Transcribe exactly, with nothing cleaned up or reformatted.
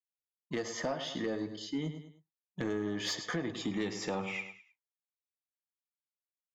Et S C H, il est avec qui? euh, Je sais plus avec qui il est S C H.